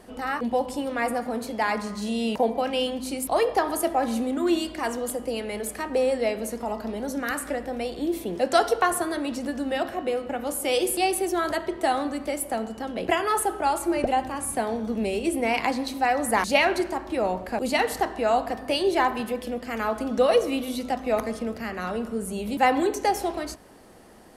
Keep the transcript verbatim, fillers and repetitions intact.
tá? Um pouquinho mais na quantidade de componentes. Ou então você pode diminuir, caso você tenha menos cabelo, e aí você coloca menos máscara também, enfim. Eu tô aqui passando a medida do meu cabelo pra vocês, e aí vocês vão adaptando e testando também. Pra nossa próxima hidratação do mês, né, a gente vai usar gel de tapioca. O gel de tapioca tem já vídeo aqui no canal, tem dois vídeos de tapioca aqui no canal, inclusive. Vai muito da sua quantidade